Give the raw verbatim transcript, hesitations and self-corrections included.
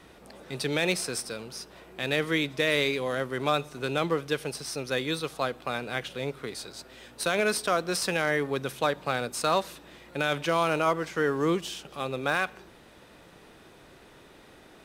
into many systems, and every day or every month the number of different systems that use the flight plan actually increases. So I'm going to start this scenario with the flight plan itself, and I've drawn an arbitrary route on the map